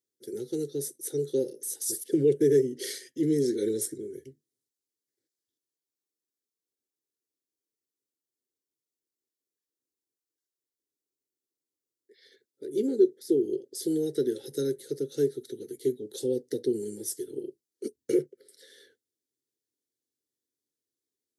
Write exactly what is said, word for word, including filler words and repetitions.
でなかなか参加させてもらえないイメージがありますけどね。今でこそ、そのあたりは働き方改革とかで結構変わったと思いますけど、